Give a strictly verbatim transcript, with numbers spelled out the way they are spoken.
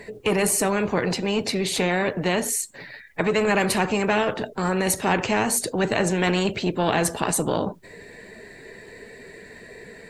It is so important to me to share this, everything that I'm talking about on this podcast, with as many people as possible.